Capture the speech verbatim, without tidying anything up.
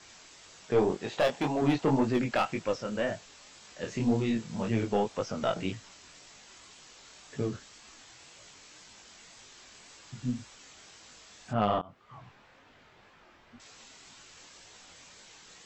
तो इस टाइप की मूवीज तो मुझे भी काफी पसंद है, ऐसी मूवीज मुझे भी बहुत पसंद आती है। तो हाँ